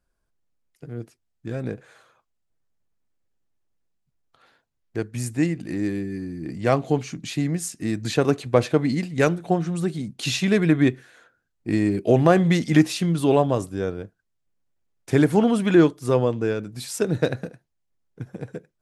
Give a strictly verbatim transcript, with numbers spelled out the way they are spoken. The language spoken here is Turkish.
Evet. Yani ya biz değil, e, yan komşu şeyimiz, e, dışarıdaki başka bir il, yan komşumuzdaki kişiyle bile bir e, online bir iletişimimiz olamazdı yani. Telefonumuz bile yoktu zamanda yani. Düşünsene.